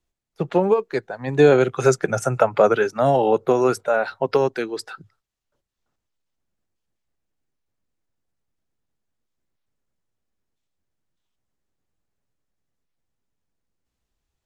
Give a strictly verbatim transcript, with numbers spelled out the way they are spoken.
Supongo que también debe haber cosas que no están tan padres, ¿no? O todo está, o todo te gusta.